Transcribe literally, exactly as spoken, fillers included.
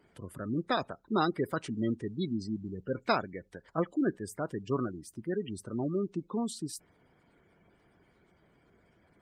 frammentata, ma anche facilmente divisibile per target. Alcune testate giornalistiche registrano aumenti consistenti